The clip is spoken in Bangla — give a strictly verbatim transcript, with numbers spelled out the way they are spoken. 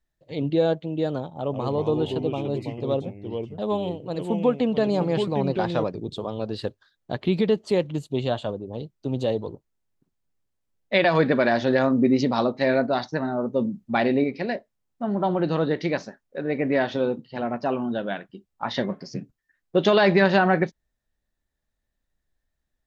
ইন্ডিয়া টিন্ডিয়া না, আরো ভালো দলের সাথে বাংলাদেশ জিততে পারবে। এবং মানে ফুটবল টিমটা নিয়ে আমি আসলে অনেক আশাবাদী, বুঝছো, বাংলাদেশের ক্রিকেটের চেয়ে অ্যাটলিস্ট বেশি আশাবাদী ভাই, তুমি যাই বলো। এটা হইতে পারে আসলে, এখন বিদেশি ভালো প্লেয়াররা তো আসছে, মানে ওরা তো বাইরে লিগে খেলে, তো মোটামুটি ধরো যে ঠিক আছে, এদেরকে দিয়ে আসলে খেলাটা চালানো যাবে আর কি, আশা করতেছি। তো চলো একদিন আসলে আমরা একটা